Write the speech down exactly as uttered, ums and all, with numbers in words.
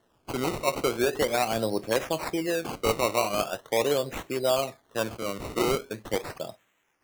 Zunächst absolvierte er eine Hotelfachschule, später war er Akkordeonspieler, Tänzer und Jeu in Texas.